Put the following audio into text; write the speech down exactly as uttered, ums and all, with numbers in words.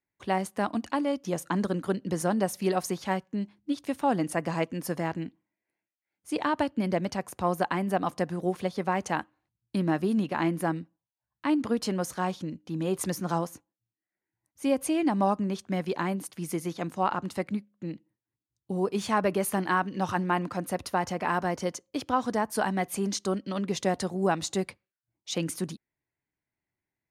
Kleister und alle, die aus anderen Gründen besonders viel auf sich halten, nicht für Faulenzer gehalten zu werden. Sie arbeiten in der Mittagspause einsam auf der Bürofläche weiter. Immer weniger einsam. Ein Brötchen muss reichen, die Mails müssen raus. Sie erzählen am Morgen nicht mehr wie einst, wie sie sich am Vorabend vergnügten. »Oh, ich habe gestern Abend noch an meinem Konzept weitergearbeitet. Ich brauche dazu einmal zehn Stunden ungestörte Ruhe am Stück. Schenkst du die